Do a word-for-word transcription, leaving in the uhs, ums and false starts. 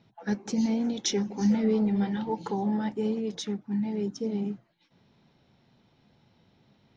Ati “Nari nicaye ku ntebe y'inyuma naho Kawuma yari yicaye ku ntebe yegereye